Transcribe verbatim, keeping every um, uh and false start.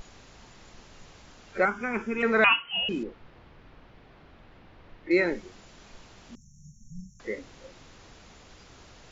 Какая хрен Россия? Венгрия.